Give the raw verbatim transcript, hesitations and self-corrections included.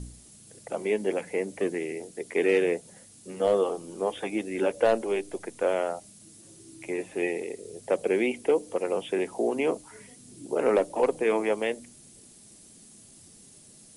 también de la gente de, de querer no, no seguir dilatando esto que está que se está previsto para el once de junio. Bueno, la Corte obviamente